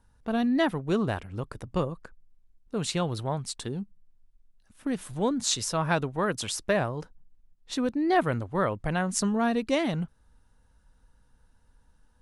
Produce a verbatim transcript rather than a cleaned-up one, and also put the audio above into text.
But I never will let her look at the book, though she always wants to. For if once she saw how the words are spelled, she would never in the world pronounce them right again.